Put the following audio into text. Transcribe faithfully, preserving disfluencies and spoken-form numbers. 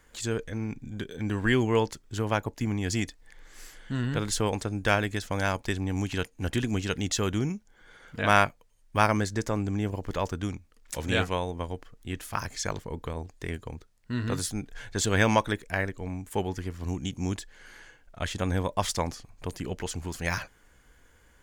je zo in de, in de real world zo vaak op die manier ziet. Mm-hmm. Dat het zo ontzettend duidelijk is van, ja, op deze manier moet je dat... Natuurlijk moet je dat niet zo doen. Ja. Maar waarom is dit dan de manier waarop we het altijd doen? Of in ja. ieder geval waarop je het vaak zelf ook wel tegenkomt. Mm-hmm. Dat is, een, dat is zo heel makkelijk eigenlijk om een voorbeeld te geven van hoe het niet moet. Als je dan heel veel afstand tot die oplossing voelt van, ja,